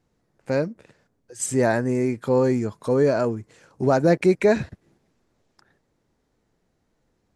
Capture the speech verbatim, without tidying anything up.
فاهم؟ بس يعني قوية قوية قوي. وبعدها كيكة.